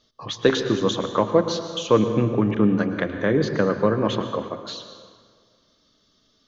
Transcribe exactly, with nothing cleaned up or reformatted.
Els textos de sarcòfags són un conjunt d'encanteris que decoren els sarcòfags.